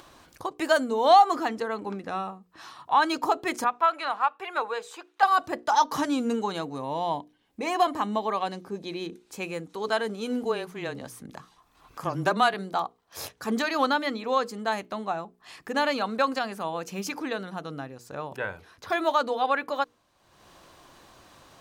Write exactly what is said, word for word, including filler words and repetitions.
커피가 너무 간절한 겁니다. 아니 커피 자판기는 하필이면 왜 식당 앞에 떡하니 있는 거냐고요. 매번 밥 먹으러 가는 그 길이 제겐 또 다른 인고의 훈련이었습니다. 그런데 말입니다. 간절히 원하면 이루어진다 했던가요? 그날은 연병장에서 제식 훈련을 하던 날이었어요. 네. 철모가 녹아버릴 것 같...